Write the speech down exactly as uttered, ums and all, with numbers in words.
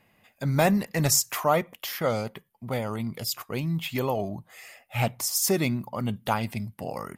A man in a striped shirt wearing a strange yellow hat sitting on a diving board.